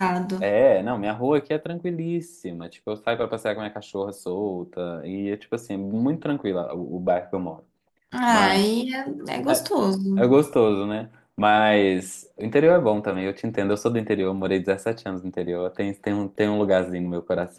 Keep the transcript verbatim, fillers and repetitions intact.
É, não, minha rua aqui é tranquilíssima. Tipo, eu saio pra passear com a minha cachorra solta. E é, tipo assim, muito tranquila o, o bairro que eu moro. Ah, Mas aí é, é é, é gostoso. gostoso, né? Mas o interior é bom também, eu te entendo. Eu sou do interior, eu morei dezessete anos no interior. Tem, tem um, tem um lugarzinho no meu coração.